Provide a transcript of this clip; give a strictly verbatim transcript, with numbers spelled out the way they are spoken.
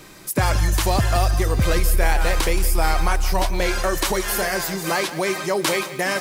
Stop, you fuck up, get replaced that, that bass line. My trunk made earthquake sounds, you lightweight, your weight down.